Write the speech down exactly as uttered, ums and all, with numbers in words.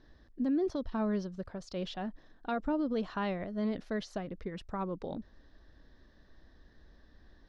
The mental powers of the crustacea are probably higher than at first sight appears probable.